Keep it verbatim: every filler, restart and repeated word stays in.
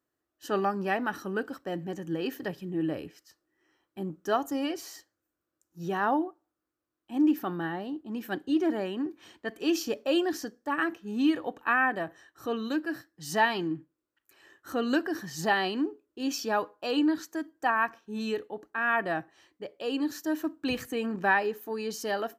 Zolang jij maar gelukkig bent met het leven dat je nu leeft. En dat is jou en die van mij en die van iedereen. Dat is je enigste taak hier op aarde. Gelukkig zijn. Gelukkig zijn is jouw enigste taak hier op aarde. De enigste verplichting waar je voor jezelf